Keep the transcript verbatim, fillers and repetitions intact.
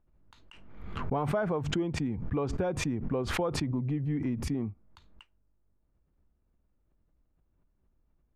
one five of twenty plus thirty plus forty go give you eighteen.